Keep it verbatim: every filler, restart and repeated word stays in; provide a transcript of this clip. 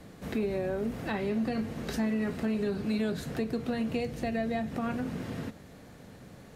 Yeah, I am going to plan on putting those, you know, sticker blankets that I wrap on them.